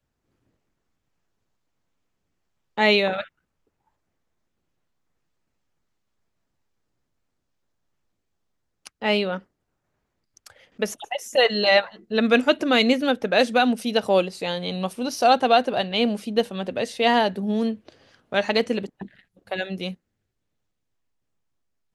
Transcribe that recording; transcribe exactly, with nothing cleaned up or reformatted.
ايوه. ايوه. بس بحس ال... لما بنحط مايونيز ما بتبقاش بقى مفيدة خالص، يعني المفروض السلطة بقى تبقى ان هي مفيدة، فما تبقاش فيها دهون ولا الحاجات اللي بتاكل الكلام دي.